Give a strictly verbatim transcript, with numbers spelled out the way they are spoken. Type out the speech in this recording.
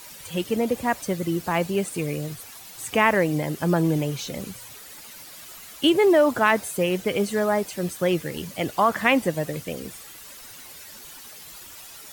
taken into captivity by the Assyrians, scattering them among the nations. Even though God saved the Israelites from slavery and all kinds of other things,